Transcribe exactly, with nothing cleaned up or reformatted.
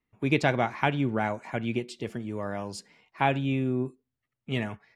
We could talk about how do you route, how do you get to different U R Ls, how do you, you know,